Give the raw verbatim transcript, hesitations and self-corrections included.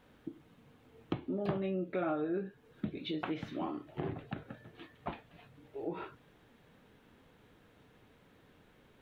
Morning Glow, which is this one. Oh.